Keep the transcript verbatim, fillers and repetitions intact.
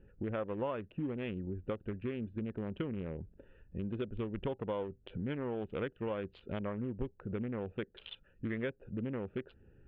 we have a live Q and A with Doctor James DiNicolantonio. In this episode we talk about minerals, electrolytes, and our new book, The Mineral Fix. You can get The Mineral Fix